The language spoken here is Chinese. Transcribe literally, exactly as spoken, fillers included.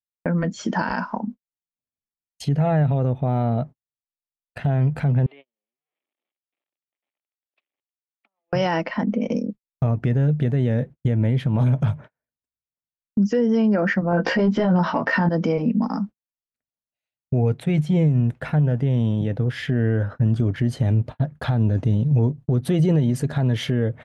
有什么其他爱好吗？其他爱好的话，看看看电影。我也爱看电影。呃，别的别的也也没什么。你最近有什么推荐的好看的电影吗？我最近看的电影也都是很久之前看看的电影。我我最近的一次看的是